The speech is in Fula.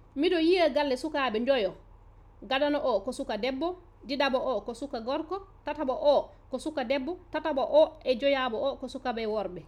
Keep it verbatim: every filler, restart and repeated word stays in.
miɗo yiya galle sukaɓe joyo gadano o ko suka debbo diɗaɓo o ko suka gorko tataɓo o ko suka debbo tataɓo o e joyabo o ko sukaɓe worɓe